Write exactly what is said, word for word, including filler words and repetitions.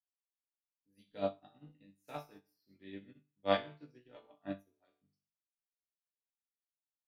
Sie gab an, in Sussex zu leben, weigerte sich aber einzureisen.